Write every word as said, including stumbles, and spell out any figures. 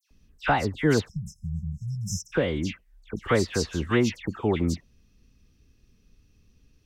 That is irresponsible. Say the process was reached according